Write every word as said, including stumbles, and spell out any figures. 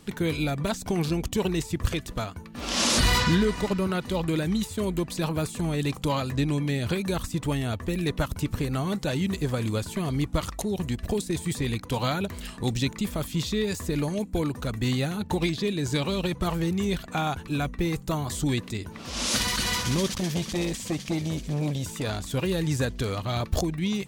que la basse conjoncture ne s'y prête pas. Le coordonnateur de la mission d'observation électorale dénommée Regard Citoyen appelle les parties prenantes à une évaluation à mi-parcours du processus électoral. Objectif affiché selon Paul Kabeya, corriger les erreurs et parvenir à la paix tant souhaitée. Notre invité, c'est Kelly Moulissia. Ce réalisateur a produit